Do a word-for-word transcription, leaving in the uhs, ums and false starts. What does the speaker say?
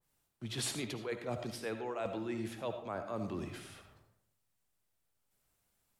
We just need to wake up and say, Lord, I believe, help my unbelief.